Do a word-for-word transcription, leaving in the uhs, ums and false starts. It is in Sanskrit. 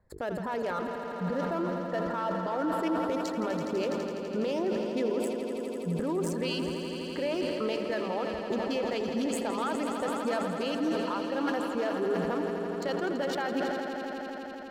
स्पर्धायां द्रुतं तथा बाउन्सिंग् पिच् मध्ये Merv ह्यूस्, Bruce read, Craig McDermott इत्येतैः समाविष्टस्य वेगी आक्रमणस्य विरुद्धं चतुर्दशाधिक